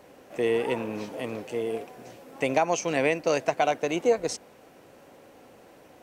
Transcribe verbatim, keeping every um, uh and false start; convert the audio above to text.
en, en que tengamos un evento de estas características que